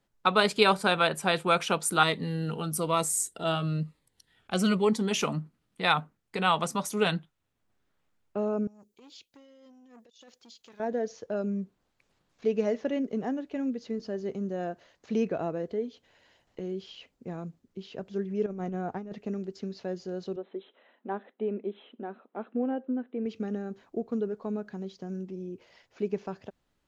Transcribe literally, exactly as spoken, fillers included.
Aber ich gehe auch teilweise halt Workshops leiten und sowas. Ähm, also eine bunte Mischung. Ja, genau. Was machst du denn? Ähm, ich bin beschäftigt gerade als ähm, Pflegehelferin in Anerkennung, beziehungsweise in der Pflege arbeite ich. Ich, ja, ich absolviere meine Anerkennung, beziehungsweise so, dass ich, nachdem ich, nach acht Monaten, nachdem ich meine Urkunde bekomme, kann ich dann die Pflegefachkraft